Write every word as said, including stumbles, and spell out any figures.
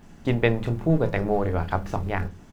กินเป็นชมพู่กับแตงโมดีกว่าครับสองอย่าง